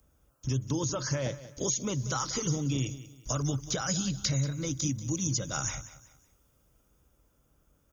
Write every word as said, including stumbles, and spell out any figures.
जो दोज़ख है उसमें दाखिल होंगे और वो क्या ही ठहरने की बुरी जगह है।